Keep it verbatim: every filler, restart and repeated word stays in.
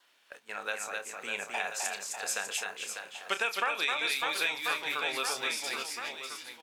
You know, that's you know, like that's being like, a pest, essentially. essentially. But that's but probably, that's probably using for people listening to